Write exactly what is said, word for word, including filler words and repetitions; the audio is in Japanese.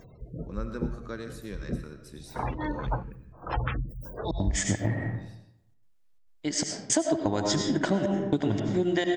何でもかかりやすいような餌で釣りしてることが多いので。そうですね。え、さ餌とかは自分で買うの？それとも自分で